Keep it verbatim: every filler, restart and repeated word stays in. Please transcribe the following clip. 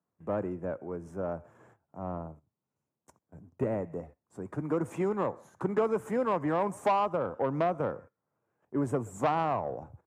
buddy that was uh, uh, dead. So they couldn't go to funerals. Couldn't go to the funeral of your own father or mother. It was a vow